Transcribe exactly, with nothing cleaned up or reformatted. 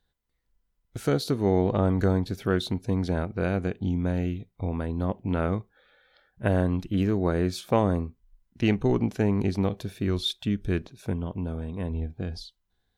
First of all, I'm going to throw some things out there that you may or may not know, and either way is fine. The important thing is not to feel stupid for not knowing any of this.